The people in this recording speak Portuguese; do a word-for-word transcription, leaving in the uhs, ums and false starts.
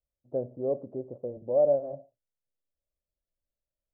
distanciou porque você foi embora, né?